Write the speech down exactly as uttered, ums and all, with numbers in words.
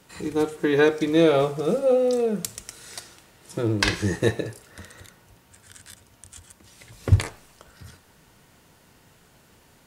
He's not very happy now. Ah.